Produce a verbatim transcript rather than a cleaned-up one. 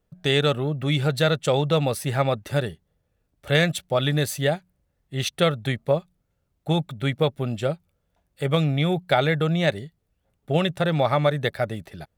ତେରରୁ ଦୁଇହଜାର ଚଉଦ ମସିହା ମଧ୍ୟରେ ଫ୍ରେଞ୍ଚ ପଲିନେସିଆ, ଇଷ୍ଟର ଦ୍ୱୀପ, କୁକ୍ ଦ୍ୱୀପପୁଞ୍ଜ ଏବଂ ନ୍ୟୁ କାଲେଡୋନିଆରେ ପୁଣି ଥରେ ମହାମାରୀ ଦେଖାଦେଇଥିଲା ।